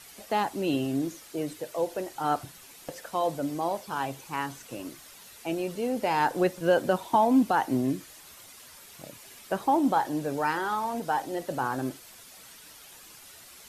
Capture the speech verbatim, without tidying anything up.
What that means is to open up what's called the multitasking. And you do that with the, the home button. Okay. The home button, the round button at the bottom,